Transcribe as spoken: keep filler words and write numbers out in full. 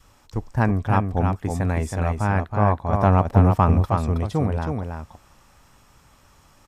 ทุกท่านครับผมกฤษณัยสารพาดก็ขอต้อนรับท่านผู้ฟังเข้าสู่ในช่วงเวลา